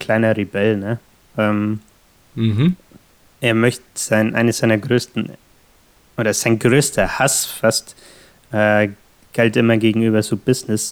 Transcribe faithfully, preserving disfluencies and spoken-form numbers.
kleiner Rebell, ne? Ähm, mhm. Er möchte sein, eines seiner größten, oder sein größter Hass fast, äh, galt immer gegenüber so Business